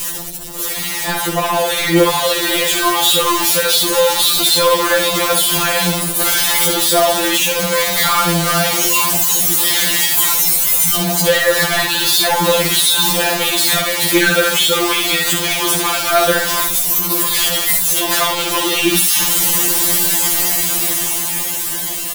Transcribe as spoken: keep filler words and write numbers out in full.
Molly, Molly, Jerusalem, festivals, fulfilling a flame, praying salvation, mankind, right? There are many assemblies, enemies coming together so we can be with one another in common belief.